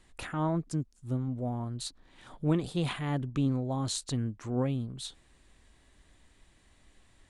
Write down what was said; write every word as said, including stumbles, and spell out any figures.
counted them once, when he had been lost in dreams.